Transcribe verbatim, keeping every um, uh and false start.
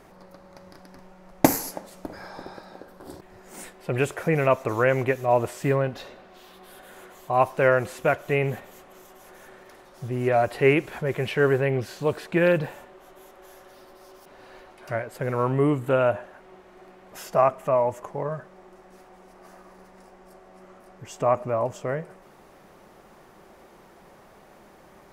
So I'm just cleaning up the rim, getting all the sealant off there, inspecting the uh, tape, making sure everything looks good. All right, so I'm gonna remove the stock valve core, or stock valve, sorry.